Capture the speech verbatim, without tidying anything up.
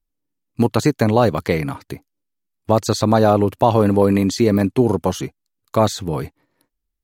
Mutta sitten laiva keinahti. Vatsassa majaillut pahoinvoinnin siemen turposi, kasvoi.